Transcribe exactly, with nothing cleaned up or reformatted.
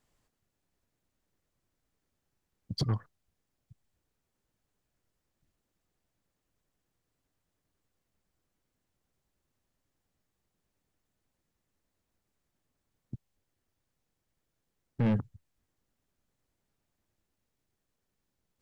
صح. مم.